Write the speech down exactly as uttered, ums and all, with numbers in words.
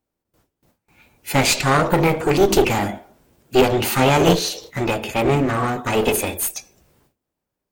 Verstorbene Politiker werden feierlich an der Kremlmauer beigesetzt.